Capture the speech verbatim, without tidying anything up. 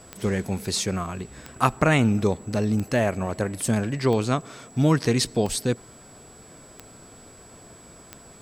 storie confessionali, aprendo dall'interno la tradizione religiosa molte risposte